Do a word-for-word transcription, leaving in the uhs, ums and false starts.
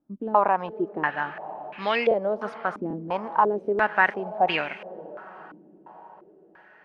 simple o ramificada, molt llanós especialment a la seva part inferior.